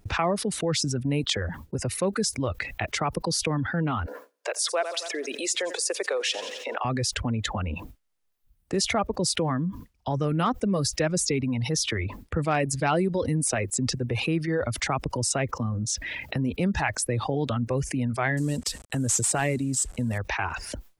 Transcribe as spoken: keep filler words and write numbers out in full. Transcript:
powerful forces of nature with a focused look at Tropical Storm Hernan that swept through the eastern Pacific Ocean in August twenty twenty. This tropical storm, although not the most devastating in history, provides valuable insights into the behavior of tropical cyclones and the impacts they hold on both the environment and the societies in their path.